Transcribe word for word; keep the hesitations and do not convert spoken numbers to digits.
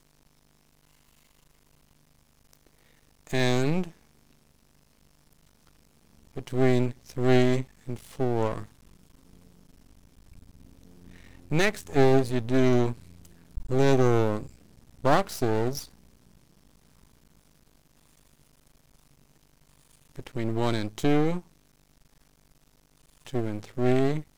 and between three and four. Next is you do little boxes between one and two, two and three,